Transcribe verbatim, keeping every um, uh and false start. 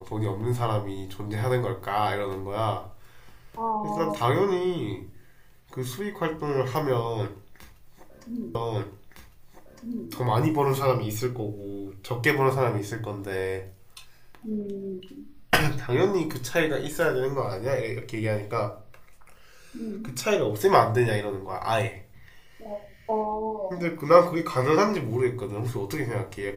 돈이 없는 사람이 존재하는 걸까 이러는 거야. 어... 일단 당연히 그 수익 활동을 하면 음. 어, 음. 더 많이 버는 사람이 있을 거고 적게 버는 사람이 있을 건데 음. 당연히 그 차이가 있어야 되는 거 아니야? 이렇게 얘기하니까 음. 그 차이가 없으면 안 되냐 이러는 거야 아예. 어. 근데 난 그게 가능한지 모르겠거든. 혹시 어떻게 생각해?